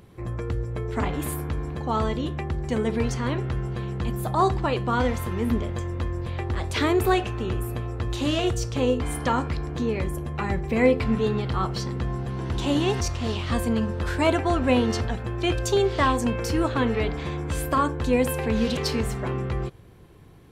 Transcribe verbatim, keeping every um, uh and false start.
Price, quality, delivery time, it's all quite bothersome, isn't it? At times like these, K H K stocked gears are a very convenient option. K H K has an incredible range of fifteen thousand two hundred stock gears for you to choose from.